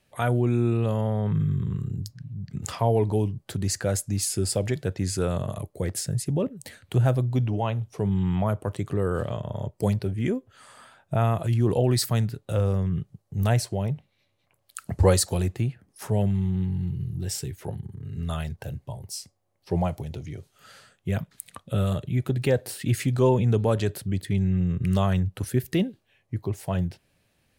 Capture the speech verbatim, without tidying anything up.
I will um, how I'll go to discuss this uh, subject that is uh, quite sensible. To have a good wine from my particular uh, point of view, uh, you'll always find um, nice wine, price quality from, let's say, from nine, ten pounds, from my point of view. Yeah, uh, you could get, if you go in the budget between nine to fifteen, you could find